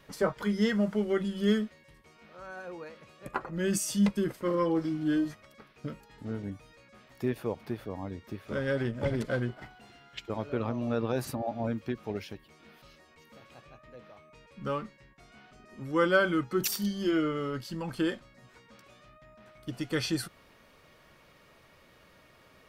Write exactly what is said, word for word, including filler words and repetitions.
Faire prier, mon pauvre Olivier. Ah ouais. Mais si, t'es fort, Olivier. Oui, oui. T'es fort, t'es fort, allez, t'es fort. Allez, allez, allez, allez. Je te rappellerai mon adresse en, en M P pour le chèque. D'accord. Donc, voilà le petit euh, qui manquait, qui était caché sous...